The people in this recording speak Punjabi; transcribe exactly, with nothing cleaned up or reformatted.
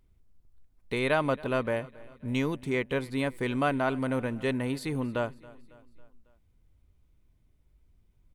ਤੇਰਾ ਮਤਲਬ ਏ, ਨਿਊ ਥੀਏਟਰਜ਼ ਦੀਆਂ ਫਿਲਮਾਂ ਨਾਲ ਮਨੋਰੰਜਨ ਨਹੀਂ ਸੀ ਹੁੰਦਾ.